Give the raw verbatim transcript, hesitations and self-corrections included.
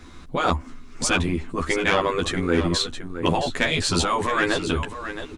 Well, said he, looking down on the two ladies, the whole case is over and ended.